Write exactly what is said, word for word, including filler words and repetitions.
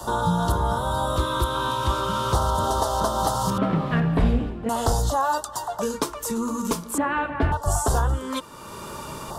I keep that chop, look to the top, the sun.